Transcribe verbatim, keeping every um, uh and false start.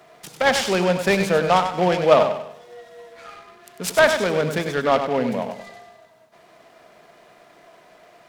especially when things are not going well. Especially when things are not going well.